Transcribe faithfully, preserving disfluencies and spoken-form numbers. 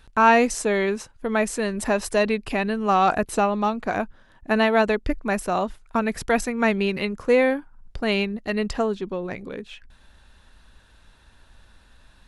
I, sirs, for my sins have studied canon law at Salamanca, and I rather pique myself on expressing my mean in clear, plain, and intelligible language.